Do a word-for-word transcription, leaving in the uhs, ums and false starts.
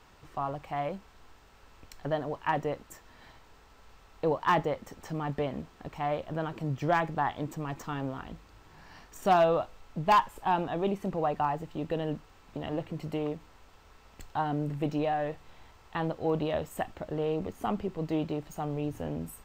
file okay, and then it will add it it will add it to my bin, okay, and then I can drag that into my timeline. So that's um, a really simple way, guys, if you're gonna you know looking to do um, the video and the audio separately, which some people do do for some reasons.